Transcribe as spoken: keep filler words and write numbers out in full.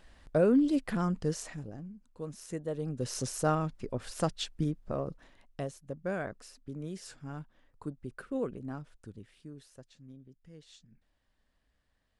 Only Countess Helen, considering the society of such people as the Burkes beneath her, could be cruel enough to refuse such an invitation.